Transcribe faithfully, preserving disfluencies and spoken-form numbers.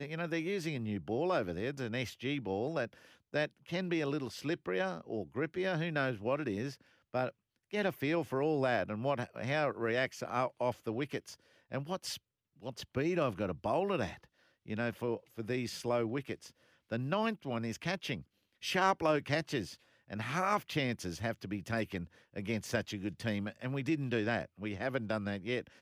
You know, they're using a new ball over there. It's an S G ball that, that can be a little slipperier or grippier. Who knows what it is, but get a feel for all that and what how it reacts off the wickets and what's what speed I've got to bowl it at, you know, for, for these slow wickets. The ninth one is catching. Sharp low catches and half chances have to be taken against such a good team, and we didn't do that. We haven't done that yet.